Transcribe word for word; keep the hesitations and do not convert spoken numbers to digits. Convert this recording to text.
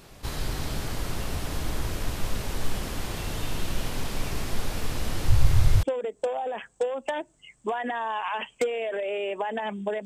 Sobre todas las cosas van a hacer, eh, van a